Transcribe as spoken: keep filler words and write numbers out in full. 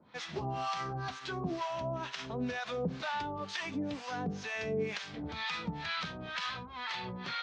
War after war, I'll never bow to you, I say.